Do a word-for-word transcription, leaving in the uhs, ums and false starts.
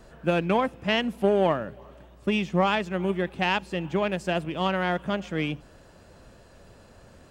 The North Penn Four. Please rise and remove your caps and join us as we honor our country.